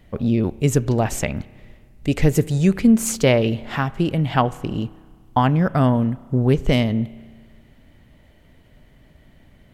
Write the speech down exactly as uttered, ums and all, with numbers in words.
you is a blessing. Because if you can stay happy and healthy on your own within,